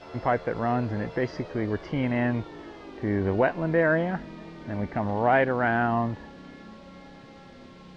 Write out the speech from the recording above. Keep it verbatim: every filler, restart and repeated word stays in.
pipe that runs, and it basically, we're teeing in to the wetland area, and we come right around